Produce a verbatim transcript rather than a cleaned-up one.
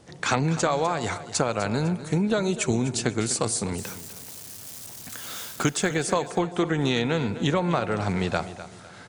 강자와 약자라는 굉장히 좋은 책을 썼습니다. 그 책에서 폴 또르니에는 이런 말을 합니다.